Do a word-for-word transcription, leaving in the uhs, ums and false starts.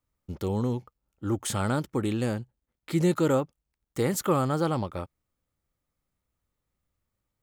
गुंतवणूक लुकसाणांत पडिल्ल्यान कितें करप तेंच कळना जालां म्हाका.